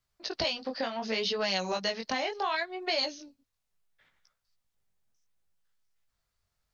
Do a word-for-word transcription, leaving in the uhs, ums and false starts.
Muito tempo que eu não vejo ela. Deve estar enorme mesmo.